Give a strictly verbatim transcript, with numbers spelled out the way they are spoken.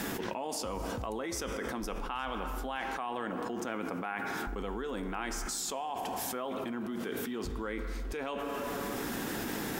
Also, a lace-up that comes up high with a flat collar and a pull tab at the back with a really nice, soft felt inner boot that feels great to help